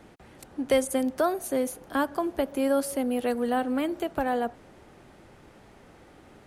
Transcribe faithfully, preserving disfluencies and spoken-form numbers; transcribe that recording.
Desde entonces ha competido semi-regularmente para la